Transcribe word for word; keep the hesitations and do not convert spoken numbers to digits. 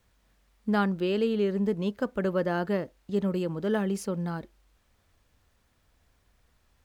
நான் வேலையிலிருந்து நீக்கப்படுவதாக என்னுடைய முதலாளி சொன்னார்.